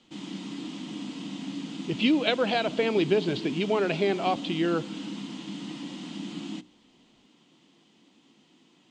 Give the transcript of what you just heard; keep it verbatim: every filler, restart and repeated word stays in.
If you ever had a family business that you wanted to hand off to your